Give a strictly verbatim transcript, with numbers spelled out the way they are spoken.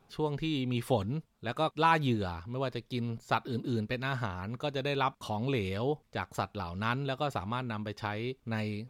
ช่วงที่มีฝนแล้วก็ล่าเหยื่อไม่ว่าจะกินสัตว์อื่นๆเป็นอาหารก็จะได้รับของเหลวจากสัตว์เหล่านั้นแล้วก็สามารถนำไปใช้ใน